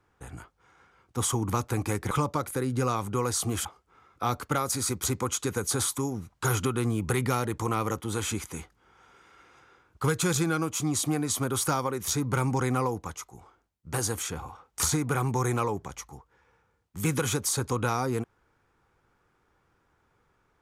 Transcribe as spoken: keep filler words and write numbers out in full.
To jsou dva tenké kr... Chlapa, který dělá v dole směš. A k práci si připočtěte cestu každodenní brigády po návratu ze šichty. K večeři na noční směny jsme dostávali tři brambory na loupačku. Beze všeho. Tři brambory na loupačku. Vydržet se to dá jen...